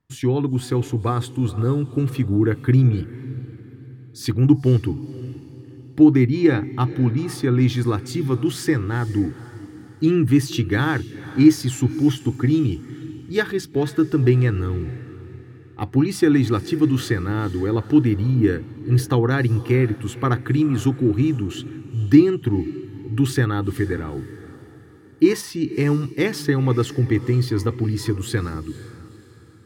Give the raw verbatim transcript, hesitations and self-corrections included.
O sociólogo Celso Bastos não configura crime. Segundo ponto. Poderia a Polícia Legislativa do Senado investigar esse suposto crime? E a resposta também é não. A Polícia Legislativa do Senado, ela poderia instaurar inquéritos para crimes ocorridos dentro do Senado Federal. Esse é um, essa é uma das competências da Polícia do Senado.